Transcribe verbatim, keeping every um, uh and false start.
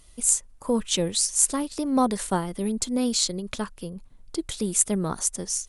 Courtiers slightly modify their intonation in clucking to please their masters.